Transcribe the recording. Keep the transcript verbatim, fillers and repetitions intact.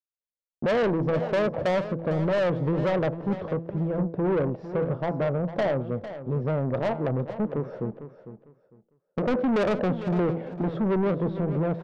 Mais les enfants croient que quand mange déjà la poutre plie un peu, elle cédera davantage. Les ingrats la mettront au feu. Et quand il l'aurait consulé, le souvenir de son bienfait